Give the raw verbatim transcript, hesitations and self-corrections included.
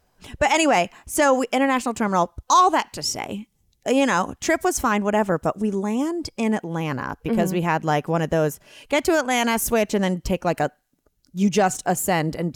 But anyway, so we, international terminal, all that to say, you know, trip was fine, whatever. But we land in Atlanta because mm-hmm. we had like one of those get to Atlanta, switch, and then take like a you just ascend and